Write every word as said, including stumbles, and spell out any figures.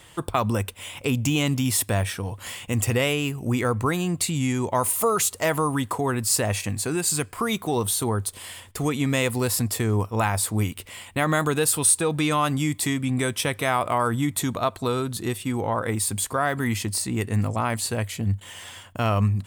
Republic, a D and D special, and today we are bringing to you our first ever recorded session. So this is a prequel of sorts to what you may have listened to last week. Now remember, this will still be on YouTube. You can go check out our YouTube uploads. If you are a subscriber, you should see it in the live section. Um,